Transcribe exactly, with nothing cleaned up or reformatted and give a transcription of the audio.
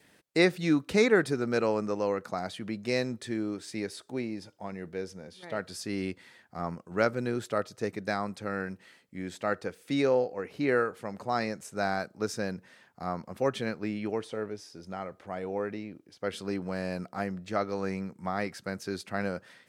If you cater to the middle and the lower class, you begin to see a squeeze on your business. You right. start to see um, revenue start to take a downturn. You start to feel or hear from clients that, listen, um, unfortunately, your service is not a priority, especially when I'm juggling my expenses, trying to